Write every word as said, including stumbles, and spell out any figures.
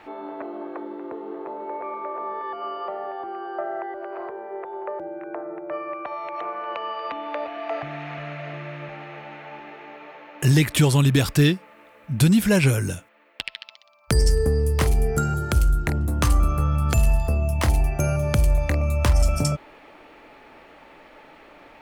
Lectures en liberté, Denis Flageol.